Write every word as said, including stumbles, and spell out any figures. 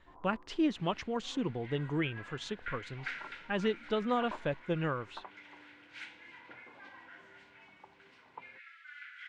Black tea is much more suitable than green for sick persons, as it does not affect the nerves.